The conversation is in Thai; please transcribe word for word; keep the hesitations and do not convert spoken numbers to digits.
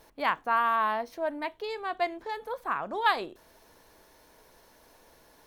อยากจะชวนแม็กกี้มาเป็นเพื่อนเจ้าสาวด้วย